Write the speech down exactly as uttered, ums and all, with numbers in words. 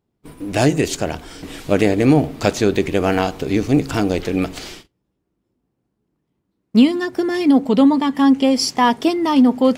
大事ですから、我々も活用できればなというふうに考えております。入学前の子どもが関係した県内の交通